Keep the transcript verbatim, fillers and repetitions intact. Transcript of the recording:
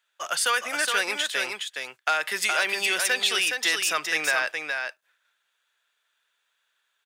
Uh, so I think that's, uh, so really, I think interesting. that's really interesting. Because uh, you, uh, I mean, you, you essentially, I mean, you essentially did something, did something that, that